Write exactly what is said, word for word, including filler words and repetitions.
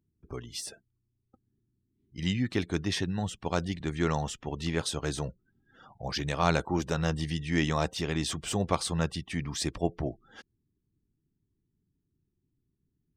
police. Il y eut quelques déchaînements sporadiques de violence pour diverses raisons, en général à cause d'un individu ayant attiré les soupçons par son attitude ou ses propos.